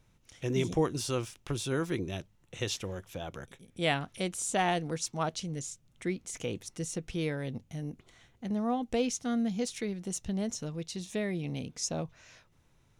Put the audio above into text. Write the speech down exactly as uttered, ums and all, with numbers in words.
And the importance of preserving that historic fabric. Yeah, it's sad. We're watching the streetscapes disappear, and, and, and they're all based on the history of this peninsula, which is very unique. So